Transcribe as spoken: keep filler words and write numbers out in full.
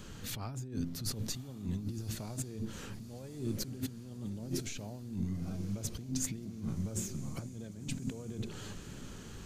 Phase zu sortieren, in dieser Phase neu zu definieren und neu zu schauen, was bringt das Leben, was hat mir der Mensch bedeutet.